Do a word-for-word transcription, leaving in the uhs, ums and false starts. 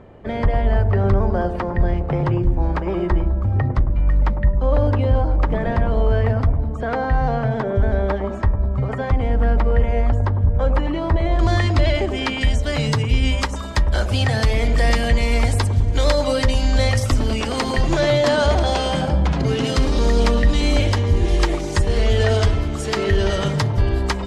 Dale più number for my telephone, baby. Oh, girl, can I over your signs? Cause I never could rest until you made my babies, babies. I feel I enter your nest. Nobody next to you, my love. Will you hold me? Say love, say love.